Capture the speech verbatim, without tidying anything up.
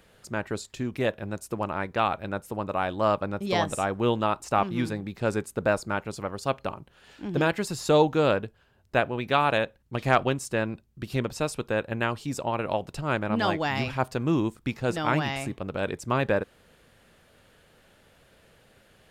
mattress to get, and that's the one I got, and that's the one that I love, and that's yes. the one that I will not stop mm-hmm. using because it's the best mattress I've ever slept on. Mm-hmm. The mattress is so good that when we got it, my cat Winston became obsessed with it, and now he's on it all the time, and I'm no like, way. You have to move because no I way. need to sleep on the bed. It's my bed.